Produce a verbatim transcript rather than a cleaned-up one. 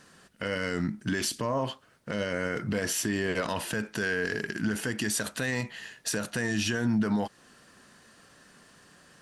Euh, les sports, euh, ben c'est euh, en fait euh, le fait que certains certains jeunes de Montréal